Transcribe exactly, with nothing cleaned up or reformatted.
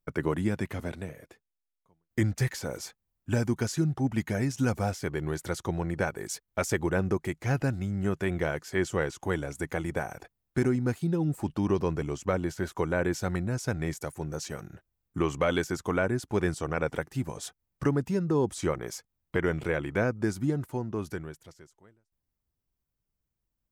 Categoría de Cabernet. En Texas, la educación pública es la base de nuestras comunidades, asegurando que cada niño tenga acceso a escuelas de calidad. Pero imagina un futuro donde los vales escolares amenazan esta fundación. Los vales escolares pueden sonar atractivos, prometiendo opciones, pero en realidad desvían fondos de nuestras escuelas.